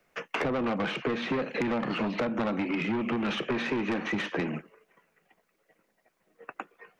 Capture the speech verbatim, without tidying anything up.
Cada nova espècie era el resultat de la divisió d'una espècie ja existent.